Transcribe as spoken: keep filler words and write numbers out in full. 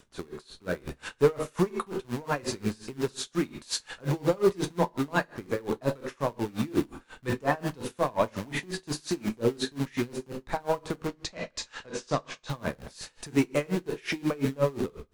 to explain. There are frequent risings in the streets, and although it is not likely they will ever trouble you, Madame Defarge wishes to see those whom she has the power to protect at such times, to the end that she may know them,